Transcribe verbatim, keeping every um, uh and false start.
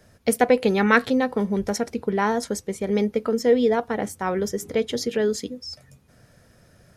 Esta pequeña máquina con juntas articuladas fue especialmente concebida para establos estrechos y reducidos.